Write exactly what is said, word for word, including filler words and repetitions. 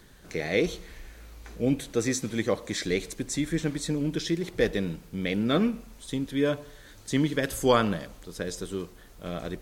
gleich. Und das ist natürlich auch geschlechtsspezifisch ein bisschen unterschiedlich. Bei den Männern sind wir ziemlich weit vorne. Das heißt also,